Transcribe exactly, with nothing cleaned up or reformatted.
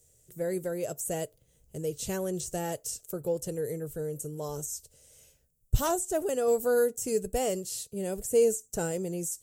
very, very upset, and they challenged that for goaltender interference and lost. Pasta went over to the bench, you know, because he has time, and he's